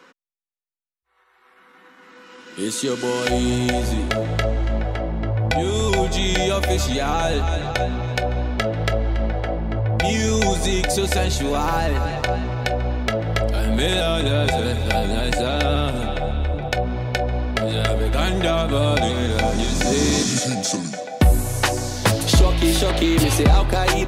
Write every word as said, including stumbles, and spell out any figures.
It's your boy Easy, U G official. Music so sensual. I'm here, you see. Shocky, shocky, me say how can you